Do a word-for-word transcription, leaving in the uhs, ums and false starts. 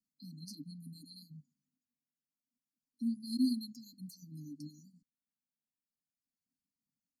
อ่านหนังสือพิมพ์วันนี้ได้ยังรู้ไหมเรื่องนั้นกลายเป็นข่าวใหญ่ไปแล้ว